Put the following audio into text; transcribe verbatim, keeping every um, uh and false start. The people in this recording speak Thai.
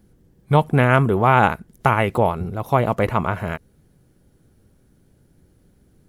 น็อกน้ำหรือว่าตายก่อนแล้วค่อยเอาไปทำอาหาร